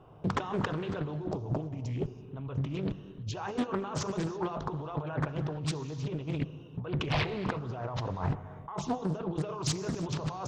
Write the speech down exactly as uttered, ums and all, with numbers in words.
काम करने का लोगों को हुक्म दीजिए। नंबर तीन, जाहिल और नासमझ लोग आपको बुरा भला कहें तो उनसे उलझिए नहीं, बल्कि हिल्म का मुजाहरा फरमाएं। अफ़्व, दरगुजर और सीरत मुस्तफ़ा